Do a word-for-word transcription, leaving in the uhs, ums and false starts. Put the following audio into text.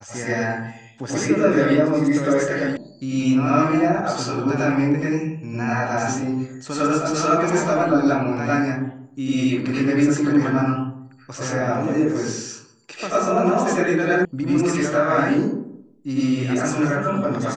hacia, pues sí, donde habíamos visto este camino. Y no había absolutamente nada así. Solo, solo que estaba la, la montaña. Y que me vino así con mi hermano. O sea, oye, pues, ¿qué pasó? No, o sea, literal, vimos que estaba ahí. Y hace un rato, cuando pasó